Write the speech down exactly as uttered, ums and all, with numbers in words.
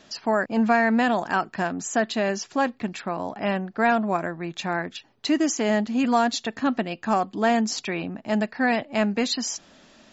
for environmental outcomes such as flood control and groundwater recharge. To this end, he launched a company called Landstream, and the current ambitious